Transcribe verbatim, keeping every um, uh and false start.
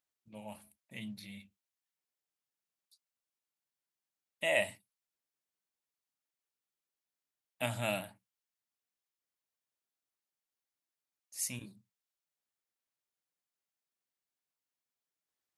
Nó, entendi. É. Aham. Sim.